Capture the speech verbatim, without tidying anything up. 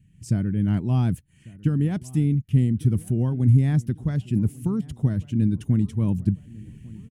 Saturday Night Live. Jeremy Epstein came to the fore when he asked a question, the first question in the twenty twelve debate.